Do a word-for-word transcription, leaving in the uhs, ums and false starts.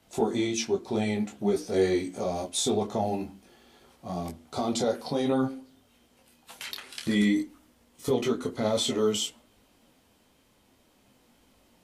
for each were cleaned with a uh, silicone uh, contact cleaner. The filter capacitors